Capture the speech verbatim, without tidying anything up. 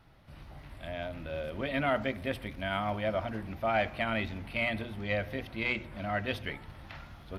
And uh, we're in our big district now. We have one hundred five counties in Kansas. We have fifty-eight in our district. So